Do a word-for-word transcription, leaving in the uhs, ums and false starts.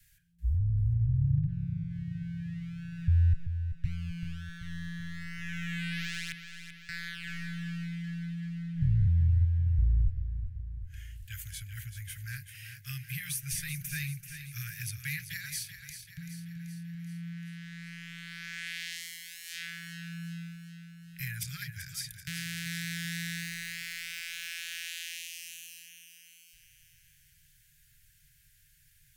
Definitely some different things from that. Um, here's the same thing uh, as a band pass. And as a high pass.